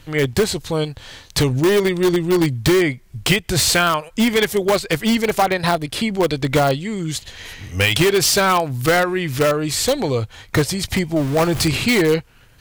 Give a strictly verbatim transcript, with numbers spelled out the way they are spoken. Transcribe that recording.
me a discipline to really, really, really dig, get the sound, even if it was, if even if I didn't have the keyboard that the guy used, Make get a sound very, very similar, because these people wanted to hear